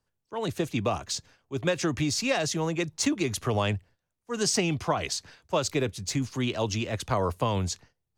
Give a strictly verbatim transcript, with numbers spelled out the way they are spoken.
for only fifty bucks. With Metro P C S, you only get two gigs per line for the same price. Plus, get up to two free L G X Power phones